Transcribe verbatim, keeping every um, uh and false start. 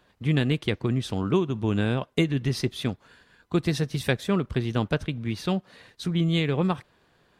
d'une année qui a connu son lot de bonheur et de déception. Côté satisfaction, le président Patrick Buisson soulignait le remarquable